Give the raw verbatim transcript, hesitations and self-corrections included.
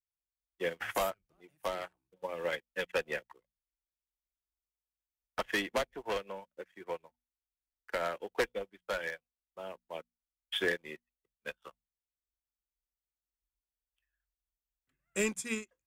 yɛmfa nipa human right ɛmfa ni agro afi matu hɔ no afi hɔ no ka o question bisa na ma share ni neso enti